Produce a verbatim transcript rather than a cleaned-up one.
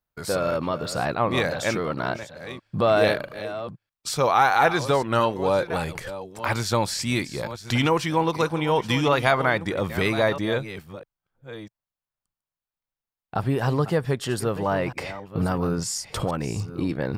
the side, mother uh, side. I don't know yeah, if that's and, true or not. But yeah, uh, so I, I just don't know what like I just don't see it yet. Do you know what you're gonna look like when you're old? Do you like have an idea, a vague idea? I I look at pictures of like when I was twenty, even,